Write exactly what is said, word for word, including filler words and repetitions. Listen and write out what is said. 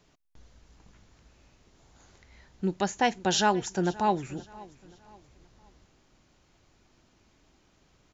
ну поставь пожалуйста на паузу